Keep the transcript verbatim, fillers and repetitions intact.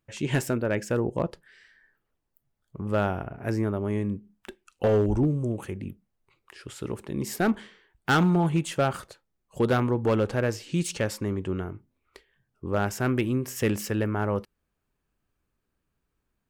هستم در اکثر اوقات و از این آدمای آروم و خیلی شسته رفته نیستم، اما هیچ وقت خودم رو بالاتر از هیچ کس نمیدونم و اصلا به این سلسله مراتب